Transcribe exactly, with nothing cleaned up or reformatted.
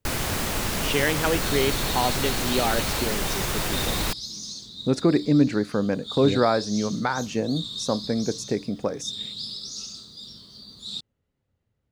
Sharing how we create positive V R experiences for people. Let's go to imagery for a minute. Close yeah. your eyes and you imagine something that's taking place.